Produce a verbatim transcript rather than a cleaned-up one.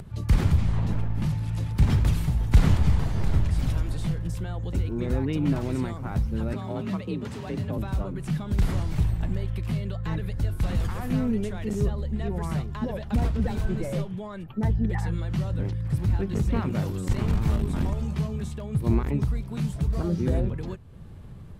Literally no one in my class. They're like all fucking fake called subs. I'd make a candle out of it if I ever found it. Try to sell it, never sell out of it. I probably only sell one. It's in my brother, cause we have the same clothes, same clothes, homegrown, a stone's throw from the creek we used to roam.